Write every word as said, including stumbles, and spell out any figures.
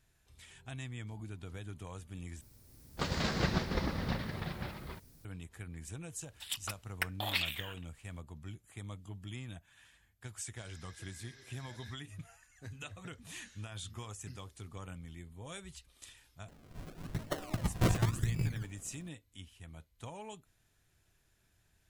Anemije mogu da dovedu do ozbiljnih crvenih krvnih zrnaca, zapravo nema dovoljno hemoglobina, kako se kaže doktorici, hemoglobina. Dobro, naš gost je doktor Goran Milivojević, specijalista interne medicine i hematolog.